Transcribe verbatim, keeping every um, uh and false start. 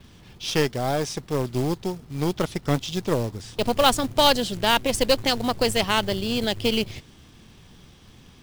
chegar esse produto no traficante de drogas. E a população pode ajudar, percebeu que tem alguma coisa errada ali naquele...